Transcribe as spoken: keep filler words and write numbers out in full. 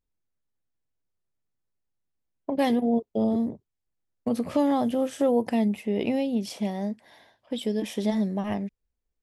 我感觉我的我的困扰就是，我感觉因为以前会觉得时间很漫长，